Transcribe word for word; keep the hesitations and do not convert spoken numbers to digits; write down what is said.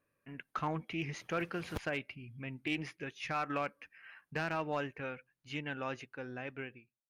And County Historical Society maintains the Charlotte Darrah Walter Genealogical Library.